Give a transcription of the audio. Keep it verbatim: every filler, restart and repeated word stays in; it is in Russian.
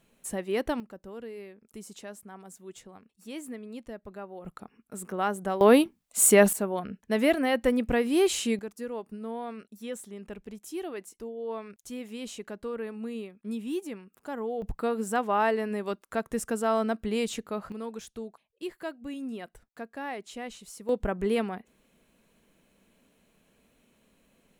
советам, которые ты сейчас нам озвучила. Есть знаменитая поговорка «С глаз долой, с сердца вон». Наверное, это не про вещи и гардероб, но если интерпретировать, то те вещи, которые мы не видим, в коробках, завалены, вот как ты сказала, на плечиках, много штук, их как бы и нет. Какая чаще всего проблема?